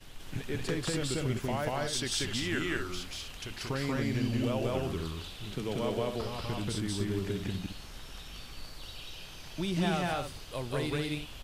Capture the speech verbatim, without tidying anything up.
It takes, it takes them between five, five and six, six years, years to train, train a new welder, welder to the level of competency where they can. We have, we have a rating. A rating